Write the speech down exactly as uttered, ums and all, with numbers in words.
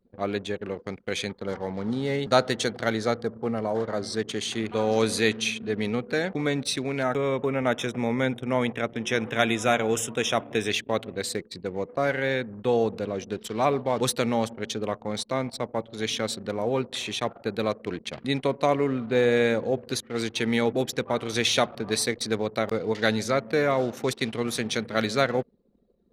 alegerilor pentru președintele României, date centralizate până la ora zece și douăzeci de minute, cu mențiunea că până în acest moment nu au intrat în centralizare o sută șaptezeci și patru de secții de votare, două de la județul Alba, o sută nouăsprezece de la Constanța, patruzeci și șase de la Olt și șapte de la Tulcea. Din totalul de optsprezece mii opt sute patruzeci și șapte de secții de votare organizate, au fost introduse în centralizare